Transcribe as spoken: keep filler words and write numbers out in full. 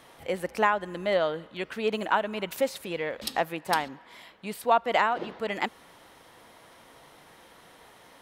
is a cloud in the middle. You're creating an automated fish feeder every time. You swap it out, you put an